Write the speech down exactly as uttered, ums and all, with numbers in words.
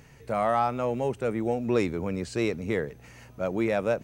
I know most of you won't believe it when you see it and hear it, but we have that